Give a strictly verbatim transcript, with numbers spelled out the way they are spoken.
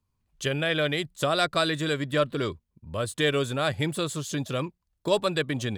చెన్నైలోని చాలా కాలేజీల విద్యార్థులు బస్ డే రోజున హింస సృష్టించడం కోపం తెప్పించింది.